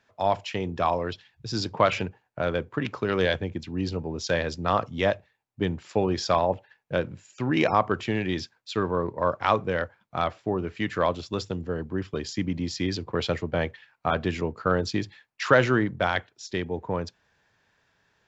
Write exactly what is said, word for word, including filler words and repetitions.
off-chain dollars? This is a question uh, that pretty clearly, I think it's reasonable to say, has not yet been fully solved. Uh, three opportunities sort of are, are out there uh, for the future. I'll just list them very briefly. C B D Cs, of course, central bank uh, digital currencies, treasury-backed stable coins,